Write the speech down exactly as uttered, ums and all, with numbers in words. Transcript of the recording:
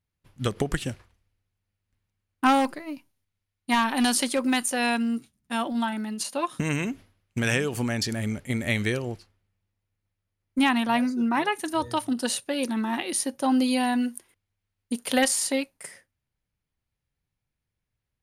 dat poppetje. Oh, oké. Okay. Ja, en dan zit je ook met um, uh, online mensen, toch? Mm-hmm. Met heel veel mensen in één, in één wereld. Ja, nee, lijkt, mij lijkt het wel tof om te spelen. Maar is het dan die, um, die classic...